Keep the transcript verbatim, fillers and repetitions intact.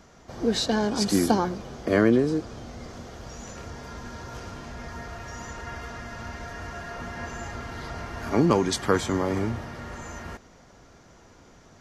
Rashad, I'm Excuse sorry. Me. Aaron, is it? I don't know this person right here.